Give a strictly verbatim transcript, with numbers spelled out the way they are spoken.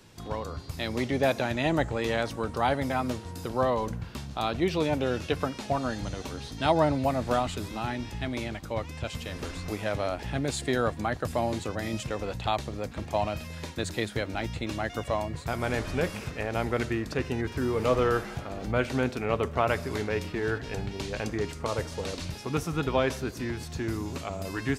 rotor. And we do that dynamically as we're driving down the, the road, uh, usually under different cornering maneuvers. Now we're in one of Roush's nine hemi-anechoic test chambers. We have a hemisphere of microphones arranged over the top of the component. In this case, we have nineteen microphones. Hi, my name's Nick, and I'm going to be taking you through another uh, measurement and another product that we make here in the N V H Products Lab. So this is a device that's used to uh, reduce